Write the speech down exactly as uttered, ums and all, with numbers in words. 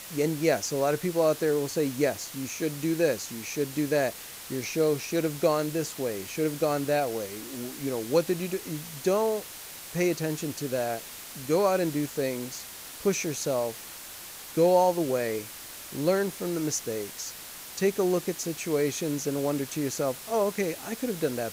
And yes, a lot of people out there will say, yes, you should do this, you should do that. Your show should have gone this way, should have gone that way. You know, what did you do? Don't pay attention to that. Go out and do things. Push yourself. Go all the way. Learn from the mistakes. Take a look at situations and wonder to yourself, oh, okay, I could have done that